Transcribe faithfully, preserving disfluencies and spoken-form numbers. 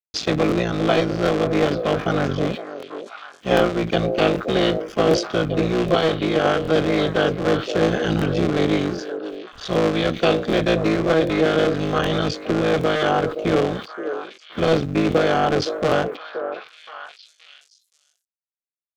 stably analyze the result of energy. Here we can calculate first uh, du by dr, the rate at which uh, energy varies. So we have calculated du by dr as minus two a by r cube plus b by r square.